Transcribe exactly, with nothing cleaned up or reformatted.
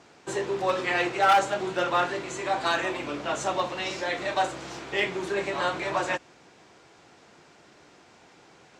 से तू बोल के आई थी आज तक उस दरबार से किसी का कार्य नहीं बनता, सब अपने ही बैठे बस एक दूसरे के नाम के बस